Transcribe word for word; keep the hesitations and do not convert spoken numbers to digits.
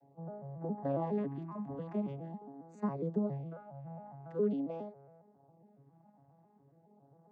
ऊपर वाले भी को बोलते रहना, सारे दुआएं पूरी में।